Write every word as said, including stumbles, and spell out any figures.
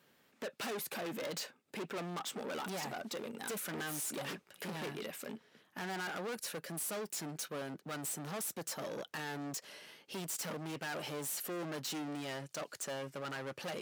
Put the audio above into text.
but post-COVID, people are much more relaxed yeah. about doing that. Different landscape. Yeah, completely yeah. different. And then I worked for a consultant once in the hospital, and he'd told me about his former junior doctor, the one I replaced.